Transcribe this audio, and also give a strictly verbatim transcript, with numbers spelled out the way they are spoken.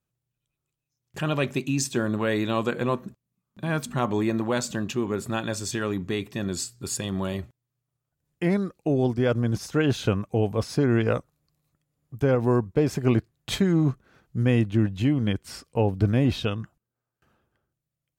kind of like the Eastern way, you know, the, you know, that's probably in the Western too, but it's not necessarily baked in as the same way. In all the administration of Assyria, there were basically two major units of the nation.